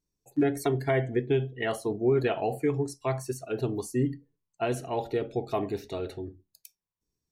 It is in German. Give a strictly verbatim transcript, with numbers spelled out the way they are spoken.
Aufmerksamkeit widmet er sowohl der Aufführungspraxis alter Musik als auch der Programmgestaltung.